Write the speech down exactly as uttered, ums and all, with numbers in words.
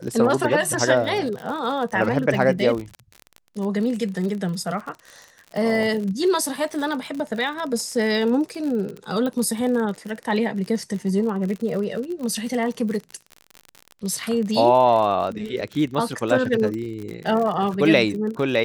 لسه موجود المسرح بجد لسه حاجه. شغال اه اه انا اتعمل له بحب الحاجات دي تجديدات. قوي. هو جميل جدا جدا بصراحة. آه، اه دي المسرحيات اللي انا بحب اتابعها. بس آه، ممكن اقول لك مسرحيه انا اتفرجت عليها قبل كده في التلفزيون وعجبتني قوي قوي، مسرحيه العيال كبرت. المسرحيه دي اه دي من اكيد مصر كلها اكتر شافتها ال- دي اه اه في كل بجد عيد من كل